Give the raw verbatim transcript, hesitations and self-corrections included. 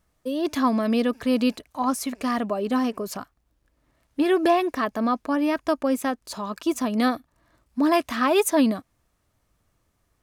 धेरै ठाउँमा मेरो क्रेडिट अस्वीकार भइरहेको छ। मेरो ब्याङ्क खातामा पर्याप्त पैसा छ कि छैन मलाई थाहै छैन।